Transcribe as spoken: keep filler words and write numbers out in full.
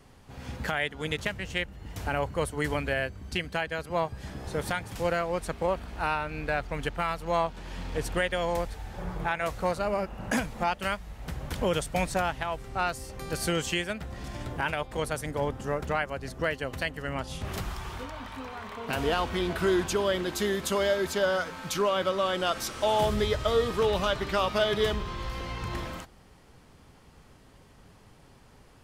Kaid win the championship, and of course we won the team title as well. So thanks for the all support, and uh, from Japan as well. It's great award, and of course our partner or the sponsor help us the through season, and of course I think all dr driver did a great job. Thank you very much. And the Alpine crew join the two Toyota driver lineups on the overall hypercar podium.